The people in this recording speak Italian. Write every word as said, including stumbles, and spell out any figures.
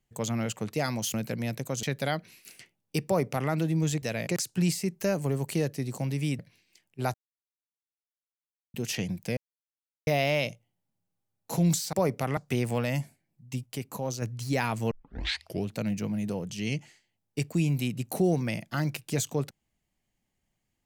cosa noi ascoltiamo, sono determinate cose, eccetera. E poi parlando di musica explicit, volevo chiederti di condividere la docente che è cons- poi consapevole di che cosa diavolo ascoltano i giovani d'oggi, e quindi di come anche chi ascolta